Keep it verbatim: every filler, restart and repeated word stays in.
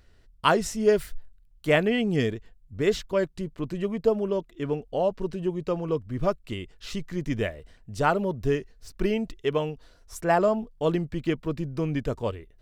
ICF ক্যানোয়িংয়ের বেশ কয়েকটি প্রতিযোগিতামূলক এবং অ-প্রতিযোগিতামূলক বিভাগকে স্বীকৃতি দেয়, যার মধ্যে স্প্রিন্ট এবং স্ল্যালম অলিম্পিকে প্রতিদ্বন্দ্বিতা করে।